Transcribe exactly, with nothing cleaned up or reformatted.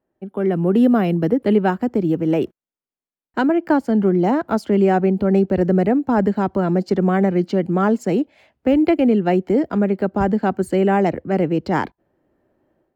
மேற்கொள்ள முடியுமா என்பது தெளிவாக தெரியவில்லை. அமெரிக்கா சென்றுள்ள ஆஸ்திரேலியாவின் துணை பிரதமரும் பாதுகாப்பு அமைச்சருமான ரிச்சர்ட் மால்ஸை பென்டகனில் வைத்து அமெரிக்க பாதுகாப்பு செயலாளர் வரவேற்றார்.